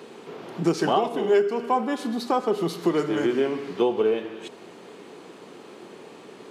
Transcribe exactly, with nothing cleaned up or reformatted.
Да се готвим, ето това беше достатъчно според мен. Ще видим, добре.